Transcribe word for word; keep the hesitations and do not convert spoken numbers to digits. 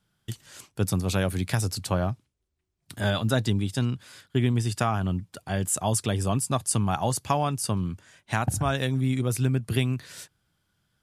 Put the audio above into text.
Wird sonst wahrscheinlich auch für die Kasse zu teuer. Äh, und seitdem gehe ich dann regelmäßig dahin. Und als Ausgleich sonst noch zum mal auspowern, zum Herz mal irgendwie übers Limit bringen,